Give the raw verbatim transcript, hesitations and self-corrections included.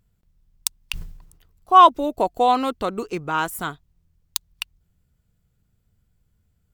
Kɔɔpoo kɔkɔɔ no tɔ do ebiasa.